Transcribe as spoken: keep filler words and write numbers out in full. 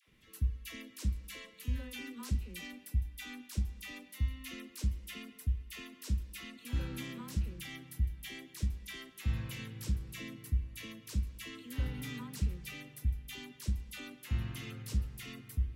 Loading market. Loading market. Loading market.